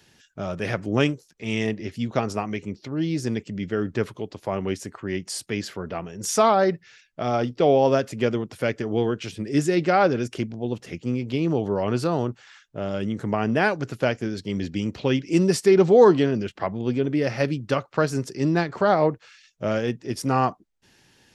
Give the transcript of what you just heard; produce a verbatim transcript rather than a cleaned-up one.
Uh, they have length, and if UConn's not making threes, then it can be very difficult to find ways to create space for Adama inside. Uh, you throw all that together with the fact that Will Richardson is a guy that is capable of taking a game over on his own. Uh, and you combine that with the fact that this game is being played in the state of Oregon, and there's probably going to be a heavy Duck presence in that crowd. Uh, it, it's not